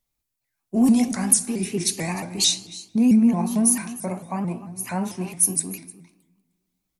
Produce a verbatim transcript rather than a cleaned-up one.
Үүнийг ганц би хэлж байгаа биш. Нийгмийн олон салбар ухааны санал нэгдсэн зүйл.